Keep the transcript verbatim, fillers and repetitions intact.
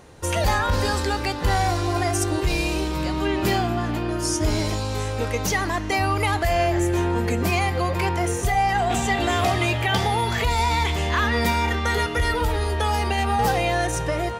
Labios, lo que temo descubrir, que volvió a no ser lo que llamaste una vez, aunque niego que deseo ser la única mujer. Alerta, le pregunto y me voy a despertar.